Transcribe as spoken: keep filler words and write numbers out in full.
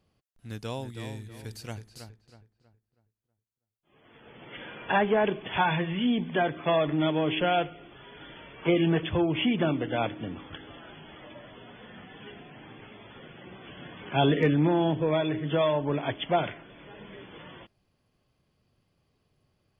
ندای فطرت. اگر تهذیب در کار نباشد علم توحیدم به درد نمیخوره. العلم هو الحجاب الاکبر.